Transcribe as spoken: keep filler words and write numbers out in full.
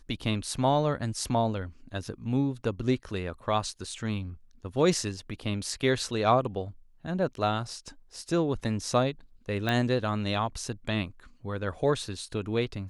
became smaller and smaller as it moved obliquely across the stream. The voices became scarcely audible, and at last, still within sight, they landed on the opposite bank, where their horses stood waiting.